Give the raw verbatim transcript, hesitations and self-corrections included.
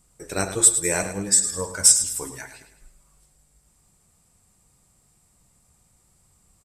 Retratos de árboles, rocas y follaje.